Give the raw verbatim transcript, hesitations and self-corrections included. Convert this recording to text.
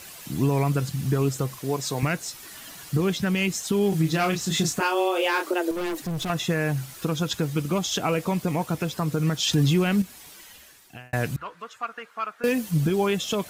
Lowlanders Białystok Warsaw Mets. Byłeś na miejscu, widziałeś, co się stało. Ja akurat byłem w tym czasie troszeczkę w Bydgoszczy, ale kątem oka też tam ten mecz śledziłem. Do, do czwartej kwarty było jeszcze ok,